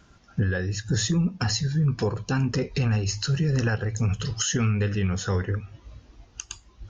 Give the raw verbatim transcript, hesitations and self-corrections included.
La discusión ha sido importante en la historia de la reconstrucción del dinosaurio.